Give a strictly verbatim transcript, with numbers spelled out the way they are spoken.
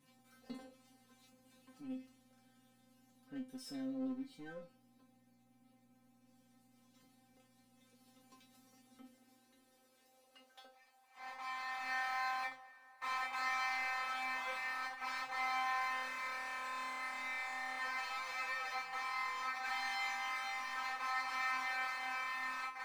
Let me crank the sound a little bit here.